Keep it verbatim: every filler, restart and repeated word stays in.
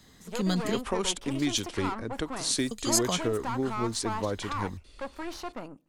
He approached immediately and took the seat to which her movements invited him.